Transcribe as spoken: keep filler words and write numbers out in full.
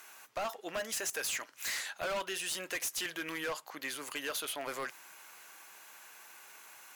part aux manifestations. Alors des usines textiles de New York où des ouvrières se sont révoltées